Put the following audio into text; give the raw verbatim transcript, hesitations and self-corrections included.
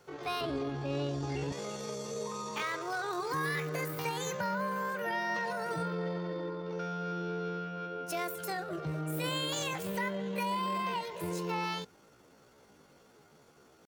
baby. And we'll walk the same old road just to see if something's changed.